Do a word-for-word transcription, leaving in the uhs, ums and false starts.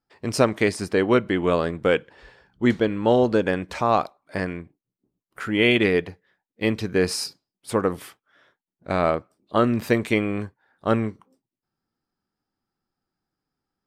In some cases, they would be willing, but we've been molded and taught and created into this sort of uh, unthinking, un